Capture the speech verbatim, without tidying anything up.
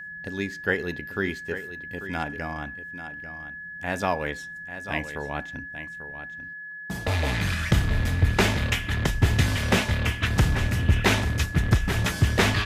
at least greatly decreased, if, greatly decreased if not if, gone. If not gone. As always, As thanks always, for watching. Thanks for watching.